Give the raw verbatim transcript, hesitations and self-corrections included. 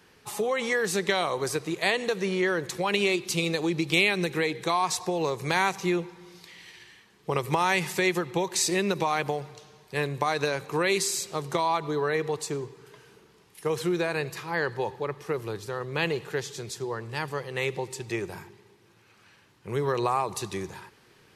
Four years ago, it was at the end of the year in twenty eighteen that we began the great Gospel of Matthew, one of my favorite books in the Bible. And by the grace of God, we were able to go through that entire book. What a privilege. There are many Christians who are never enabled to do that. And we were allowed to do that.